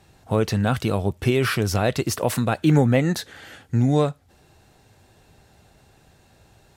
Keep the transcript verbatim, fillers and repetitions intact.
heute Nacht. Die europäische Seite ist offenbar im Moment nur